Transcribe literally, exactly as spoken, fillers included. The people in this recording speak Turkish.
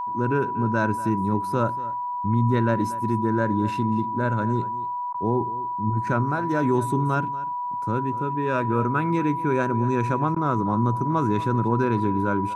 ları mı dersin yoksa midyeler, istiridyeler, yeşillikler hani o mükemmel ya yosunlar. Tabii tabii ya görmen gerekiyor yani bunu yaşaman lazım. Anlatılmaz yaşanır o derece güzel bir şey.